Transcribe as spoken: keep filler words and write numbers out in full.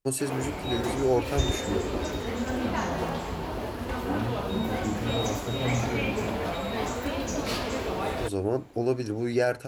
O ses müzik dinlediğimiz bir ortam düşünüyorum. O zaman olabilir. Bu yer